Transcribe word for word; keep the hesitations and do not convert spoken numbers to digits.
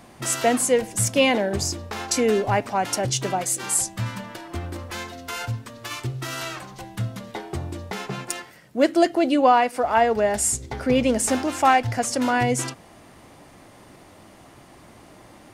expensive scanners to iPod Touch devices. With Liquid U I for iOS, creating a simplified, customized